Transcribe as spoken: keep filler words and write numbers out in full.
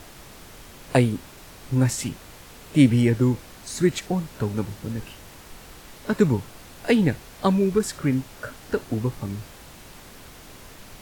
ꯑꯩ ꯉꯁꯤ T V ꯑꯗꯨ ꯁ꯭ꯋꯤꯆ ꯑꯣꯟ ꯇꯧꯅꯕ ꯍꯣꯠꯅꯈꯤ, ꯑꯗꯨꯕꯨ ꯑꯩꯅ ꯑꯃꯨꯕ ꯁ꯭ꯀ꯭ꯔꯤꯟ ꯈꯛꯇ ꯎꯕ ꯐꯪꯏ꯫